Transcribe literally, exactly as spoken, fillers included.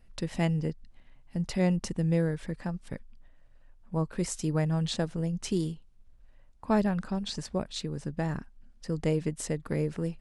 defended, and turned to the mirror for comfort, while Christy went on shoveling tea, quite unconscious what she was about, till David said gravely,